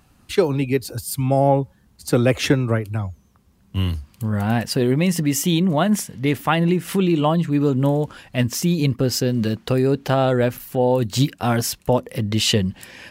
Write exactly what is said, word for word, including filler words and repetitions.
Malaysia only gets a small selection right now. Mm. Right. So it remains to be seen. Once they finally fully launch, we will know and see in person the Toyota RAV four G R Sport Edition.